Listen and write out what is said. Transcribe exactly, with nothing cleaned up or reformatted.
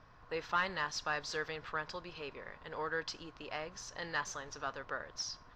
They find nests by observing parental behavior in order to eat the eggs and nestlings of other birds.